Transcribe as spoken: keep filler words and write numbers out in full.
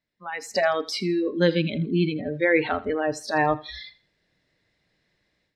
lifestyle to living and leading a very healthy lifestyle.